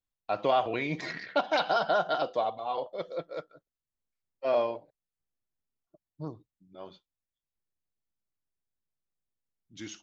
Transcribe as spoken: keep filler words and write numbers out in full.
Atuar ruim, atuar mal. Não, não, desculpa.